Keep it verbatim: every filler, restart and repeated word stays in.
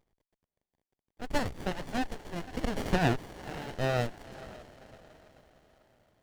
Okay, so the